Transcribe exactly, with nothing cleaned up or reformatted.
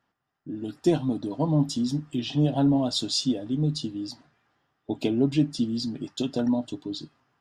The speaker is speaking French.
Le terme de romantisme est généralement associé à l'émotivisme, auquel l'objectivisme est totalement opposé.